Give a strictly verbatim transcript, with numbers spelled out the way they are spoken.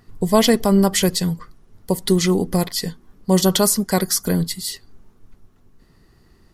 Uważaj pan na przeciąg — powtórzył uparcie. Można czasem kark skręcić.